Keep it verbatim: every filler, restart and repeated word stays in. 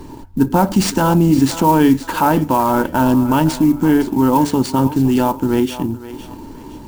The Pakistani destroyer Khaibar and Minesweeper were also sunk in the operation.